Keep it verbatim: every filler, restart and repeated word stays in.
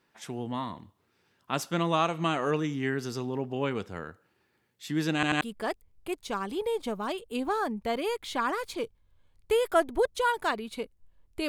actual mom. I spent a lot of my early years as a little boy with her. She was an હકીકત કે ચાલીને જવાય એવા અંતરે એક શાળા છે, તે એક અદ્ભુત જાણકારી છે.